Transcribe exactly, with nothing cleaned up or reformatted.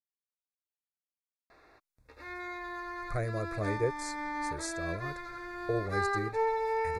Pay my playdebts, says Starlight. Always did, and